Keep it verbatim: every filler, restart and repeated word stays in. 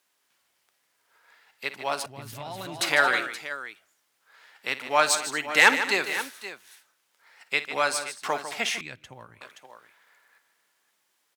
It was voluntary. It was redemptive. It was propitiatory.